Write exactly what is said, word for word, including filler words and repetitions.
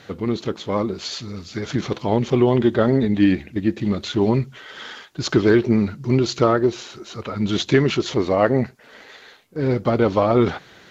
der Bundestagswahl ist sehr viel Vertrauen verloren gegangen in die Legitimation des gewählten Bundestages. Es hat ein systemisches Versagen bei der Wahl